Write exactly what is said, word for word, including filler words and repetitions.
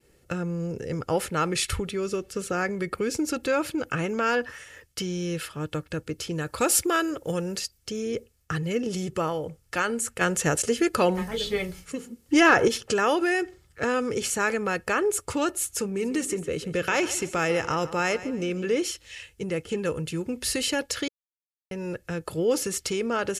ähm, im Aufnahmestudio sozusagen begrüßen zu dürfen. Einmal die Frau Doktor Bettina Kossmann und die Anne Liebau. Ganz, ganz herzlich willkommen. Dankeschön. Ja, ich glaube, ähm, ich sage mal ganz kurz zumindest, in welchem Bereich Sie beide arbeiten, nämlich in der Kinder- und Jugendpsychiatrie. Ein äh, großes Thema, das